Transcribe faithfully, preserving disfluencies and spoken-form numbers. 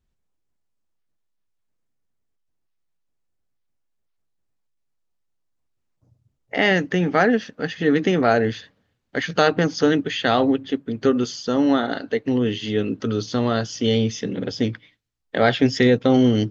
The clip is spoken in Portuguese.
É, tem vários, acho que já vi tem vários. Acho que eu tava pensando em puxar algo tipo introdução à tecnologia, introdução à ciência, né? Assim, eu acho que não seria tão